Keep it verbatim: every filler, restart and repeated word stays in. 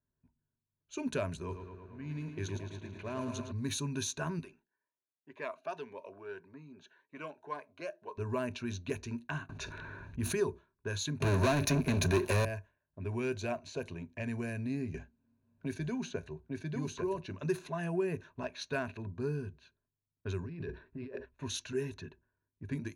Sometimes, though, meaning is lost in clouds of misunderstanding. You can't fathom what a word means. You don't quite get what the writer is getting at. You feel they're simply writing into the air and the words aren't settling anywhere near you. And if they do settle, and if they do approach them, and they fly away like startled birds, as a reader, you get frustrated. You think that